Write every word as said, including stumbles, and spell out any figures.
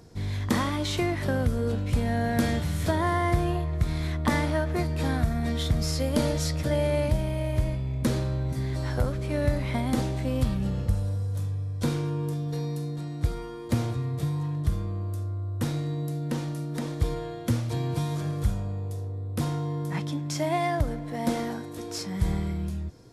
I sure hope you're fine. I hope your conscience is clear. Hope you're happy. I can tell about the time